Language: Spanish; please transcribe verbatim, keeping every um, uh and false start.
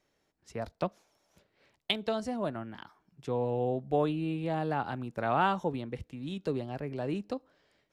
¿cierto? Entonces, bueno, nada, yo voy a, la, a mi trabajo bien vestidito, bien arregladito,